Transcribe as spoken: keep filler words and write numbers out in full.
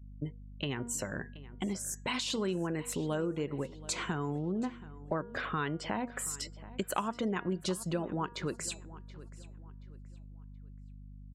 answer. And especially when it's loaded with tone or context, it's often that we just don't want to express